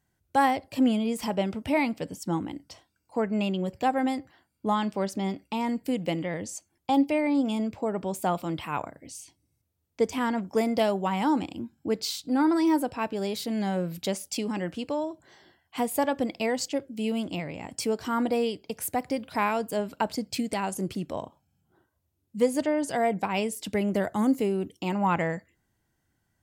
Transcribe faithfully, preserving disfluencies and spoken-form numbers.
But communities have been preparing for this moment, coordinating with government, law enforcement, and food vendors, and ferrying in portable cell phone towers. The town of Glendo, Wyoming, which normally has a population of just two hundred people, has set up an airstrip viewing area to accommodate expected crowds of up to two thousand people. Visitors are advised to bring their own food and water,